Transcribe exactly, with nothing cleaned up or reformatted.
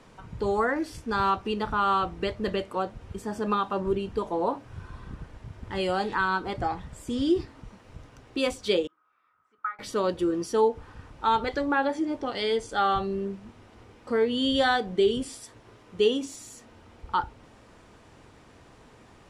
actors na pinaka-bet na bet ko at isa sa mga paborito ko. Ayun, um, ito, si P S J, si Park Seo-joon. So, um, itong magazine nito is um, Korea Days, Days, uh,